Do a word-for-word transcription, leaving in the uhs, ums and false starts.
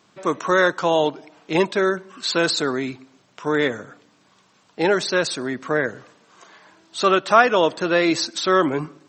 a prayer called intercessory prayer. Intercessory prayer. So the title of today's sermon